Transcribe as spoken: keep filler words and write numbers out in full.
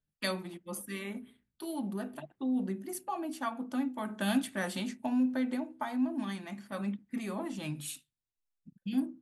quer ouvir de você, tudo, é para tudo. E principalmente algo tão importante para a gente como perder um pai e uma mãe, né? Que foi alguém que criou a gente.